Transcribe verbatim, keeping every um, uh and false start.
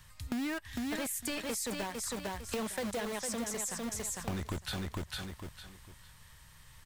Mieux rester et se battre. Et en fait, dernière song, c'est ça. On écoute, on écoute, on écoute.